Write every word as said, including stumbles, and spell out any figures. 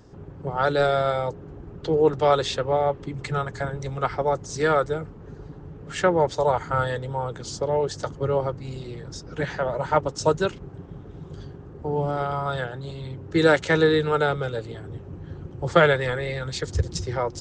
وعلى طول بال الشباب. يمكن أنا كان عندي ملاحظات زيادة، والشباب صراحة يعني ما قصروا واستقبلوها برحابة صدر، ويعني بلا كلل ولا ملل يعني. وفعلا يعني أنا شفت الاجتهاد.